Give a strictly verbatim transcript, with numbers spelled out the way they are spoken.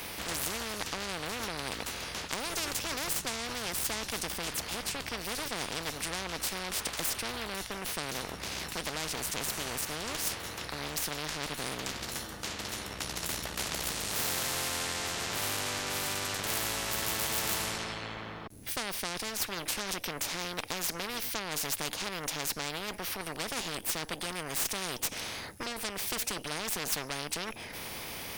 Naomi Osaka defeats Petra Kvitova in a drama-charged Australian Open final. With the latest S B S News, I'm Sonia Harding. Firefighters will try to contain as many fires as they can in Tasmania before the weather heats up again in the state. More than fifty blazes are raging.